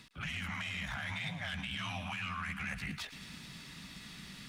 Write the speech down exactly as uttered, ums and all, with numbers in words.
Leave me hanging and you will regret it.